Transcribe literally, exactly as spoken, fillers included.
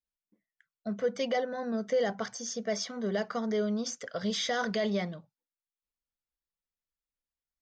On peut également noter la participation de l'accordéoniste Richard Galliano.